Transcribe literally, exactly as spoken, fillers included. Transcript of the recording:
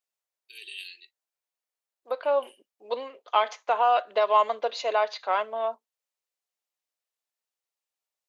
Öyle yani. Bakalım bunun artık daha devamında bir şeyler çıkar mı?